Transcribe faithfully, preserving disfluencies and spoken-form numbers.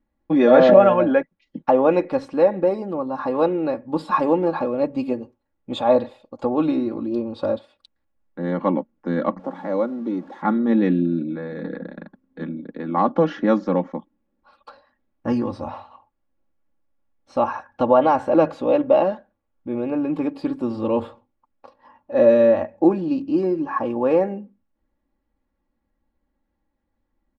قول يا باشا وانا اقول آه لك. حيوان الكسلان باين، ولا حيوان، بص حيوان من الحيوانات دي كده. مش عارف، طب قولي قولي ايه، مش عارف. آه غلط. آه اكتر حيوان بيتحمل ال... ال- العطش هي الزرافة. ايوه صح. صح، طب انا هسألك سؤال بقى. بما ان اللي انت جبت سيرة الزرافة، آه قول لي ايه الحيوان